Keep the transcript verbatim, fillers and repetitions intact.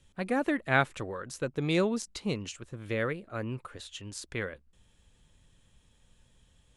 I gathered afterwards that the meal was tinged with a very unchristian spirit.